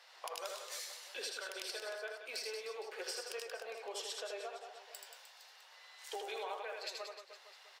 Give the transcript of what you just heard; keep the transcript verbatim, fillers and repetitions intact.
अगर इस कंडीशन में अगर इस एरिया को फिर से ब्रेक करने की कोशिश करेगा तो भी वहां पे एडजस्टमेंट